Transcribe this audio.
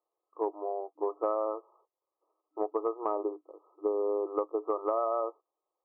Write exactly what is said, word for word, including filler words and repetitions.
como cosas, como cosas malitas, de lo que son las